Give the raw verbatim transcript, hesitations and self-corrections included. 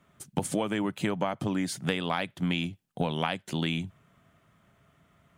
before they were killed by police, they liked me or liked Lee.